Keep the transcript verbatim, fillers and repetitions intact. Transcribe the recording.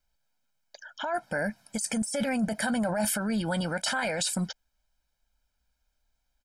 Harper is considering becoming a referee when he retires from